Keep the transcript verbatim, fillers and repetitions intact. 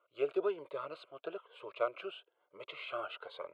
ییٚلہِ تہِ بہٕ امتحانس متعلق سونٛچان چھُس مےٚ چھِ شانش کھسان